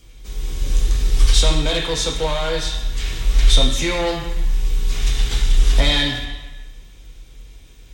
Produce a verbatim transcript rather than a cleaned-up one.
some medical supplies, some fuel, and